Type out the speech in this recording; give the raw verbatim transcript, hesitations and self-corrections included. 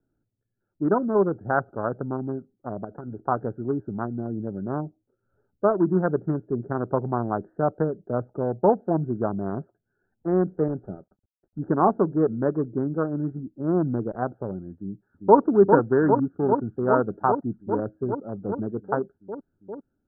We don't know what the tasks are at the moment. Uh, by the time this podcast is released, we might know. You never know. But we do have a chance to encounter Pokemon like Shuppet, Duskull, both forms of Yamask, and Phantump. You can also get Mega Gengar energy and Mega Absol energy, both of which both, are very both, useful both, since they both, are the top both, D P Ss both, of those both, Mega types. Both, both,